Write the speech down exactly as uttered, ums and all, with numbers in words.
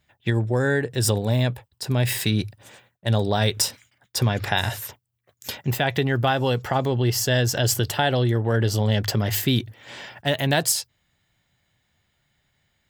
Your word is a lamp to my feet and a light to my path. In fact, in your Bible, it probably says as the title, your word is a lamp to my feet. And, and that's